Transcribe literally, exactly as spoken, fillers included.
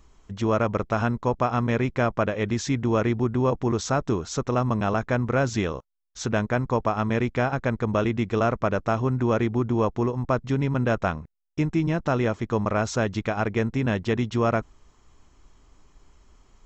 juara bertahan Copa America pada edisi dua ribu dua puluh satu setelah mengalahkan Brazil. Sedangkan Copa America akan kembali digelar pada tahun dua ribu dua puluh empat Juni mendatang. Intinya Tagliafico merasa jika Argentina jadi juara